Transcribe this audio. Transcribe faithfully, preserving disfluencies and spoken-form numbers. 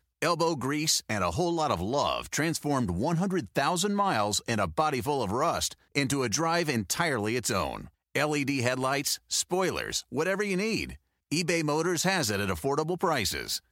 Elbow grease and a whole lot of love transformed one hundred thousand miles and a body full of rust into a drive entirely its own. L E D headlights, spoilers, whatever you need. eBay Motors has it at affordable prices.